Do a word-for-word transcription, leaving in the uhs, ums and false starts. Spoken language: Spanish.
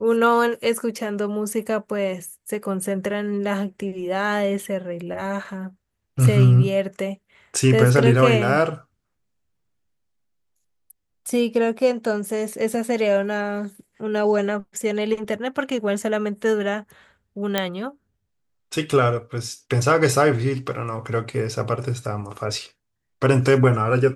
Uno escuchando música, pues se concentra en las actividades, se relaja, se Ujú. divierte. Sí, puedes Entonces creo salir a que, bailar. sí, creo que entonces esa sería una, una buena opción el internet porque igual solamente dura un año. Sí, claro, pues pensaba que estaba difícil, pero no, creo que esa parte estaba más fácil. Pero entonces, bueno, ahora yo